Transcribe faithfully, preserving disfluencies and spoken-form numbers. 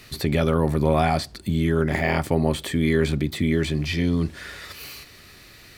together over the last year and a half, almost two years. It'll be two years in June.